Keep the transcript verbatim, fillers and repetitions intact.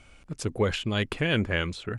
That's a question I can't answer.